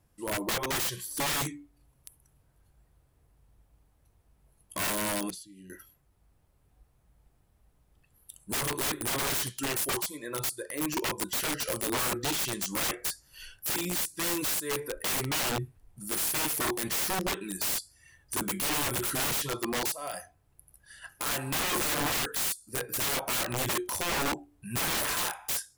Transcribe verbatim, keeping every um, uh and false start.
uh, Revelation three. Um, let's see here. Revelation three and fourteen, and unto the angel of the church of the Laodiceans write, these things saith the Amen, the faithful and true witness, the beginning of the creation of the Most High. I know thy works, that thou art neither cold nor hot.